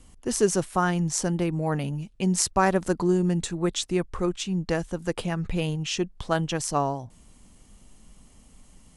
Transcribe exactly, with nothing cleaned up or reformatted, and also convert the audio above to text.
This is a fine Sunday morning, in spite of the gloom into which the approaching death of the campaign should plunge us all.